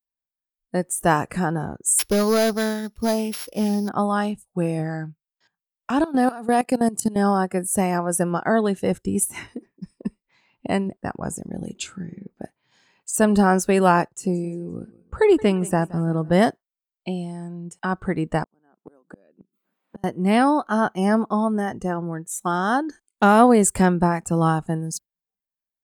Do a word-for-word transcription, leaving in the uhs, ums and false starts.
It's that kind of spillover place in a life where, I don't know, I reckon until now I could say I was in my early fifties. And that wasn't really true. But sometimes we like to pretty things up a little bit. And I prettied that one up real good. But now I am on that downward slide. I always come back to life in this